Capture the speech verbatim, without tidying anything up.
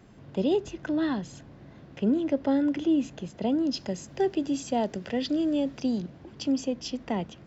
Третий класс. Книга по-английски, страничка сто пятьдесят, упражнение три. Учимся читать.